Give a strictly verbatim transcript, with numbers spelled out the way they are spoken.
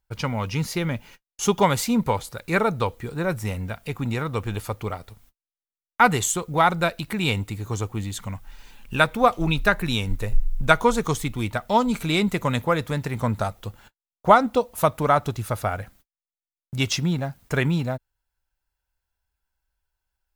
facciamo oggi insieme su come si imposta il raddoppio dell'azienda e quindi il raddoppio del fatturato. Adesso guarda i clienti che cosa acquisiscono. La tua unità cliente, da cosa è costituita? Ogni cliente con il quale tu entri in contatto, quanto fatturato ti fa fare? diecimila? tremila?